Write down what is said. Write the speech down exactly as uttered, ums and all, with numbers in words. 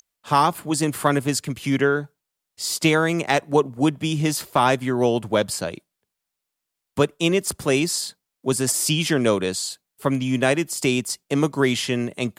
Hoff was in front of his computer, staring at what would be his five-year-old website. But in its place was a seizure notice from the United States Immigration and